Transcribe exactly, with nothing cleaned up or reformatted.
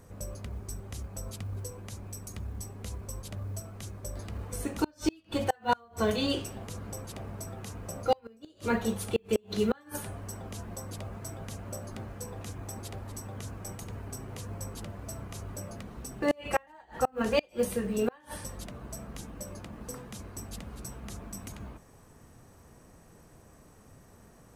少し毛束を取り、ゴムに巻きつけていきます。上からゴムで結びます。